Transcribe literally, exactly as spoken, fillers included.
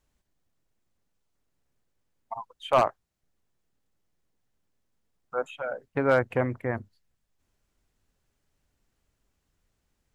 شعر. باشا كده كام كام؟